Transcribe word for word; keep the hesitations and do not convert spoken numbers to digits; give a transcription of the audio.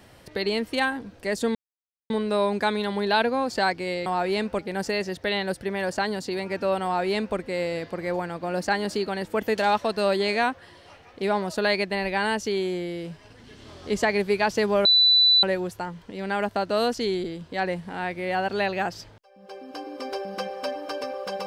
Experiencia, que es un mundo, un camino muy largo, o sea que no va bien, porque no se desesperen en los primeros años si ven que todo no va bien, porque, porque bueno, con los años y con esfuerzo y trabajo todo llega, y vamos, solo hay que tener ganas y, y sacrificarse por lo que le gusta. Y un abrazo a todos y, y ale, a, que, a darle el gas.